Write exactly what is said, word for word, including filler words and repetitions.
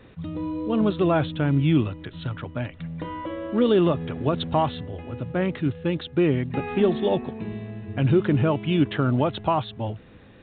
When was the last time you looked at Central Bank? Really looked at what's possible with a bank who thinks big but feels local, and who can help you turn what's possible